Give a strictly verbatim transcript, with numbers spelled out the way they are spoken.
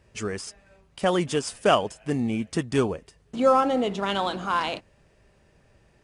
dangerous, Kelly just felt the need to do it. You're on an adrenaline high.